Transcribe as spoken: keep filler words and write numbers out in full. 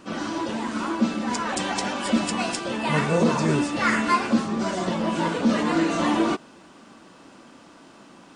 Молодец.